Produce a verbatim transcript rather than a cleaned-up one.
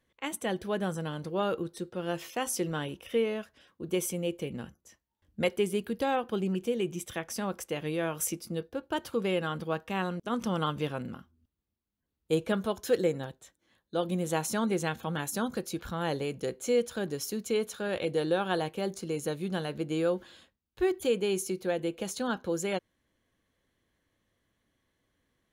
Installe-toi dans un endroit où tu pourras facilement écrire ou dessiner tes notes. Mets tes écouteurs pour limiter les distractions extérieures si tu ne peux pas trouver un endroit calme dans ton environnement. Et comme pour toutes les notes, l'organisation des informations que tu prends à l'aide de titres, de sous-titres et de l'heure à laquelle tu les as vues dans la vidéo peut t'aider si tu as des questions à poser.